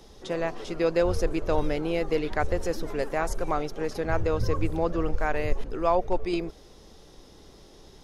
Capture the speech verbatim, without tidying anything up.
Și de o deosebită omenie, delicatețe sufletească, m-am impresionat deosebit modul în care luau copiii